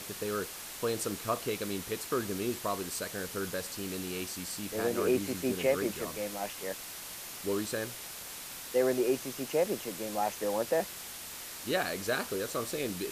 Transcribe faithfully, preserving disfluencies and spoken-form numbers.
if they were playing some cupcake. I mean, Pittsburgh to me is probably the second or third best team in the A C C. They were in the A C C championship game last year. What were you saying? They were in the A C C championship game last year, weren't they? Yeah, exactly. That's what I'm saying.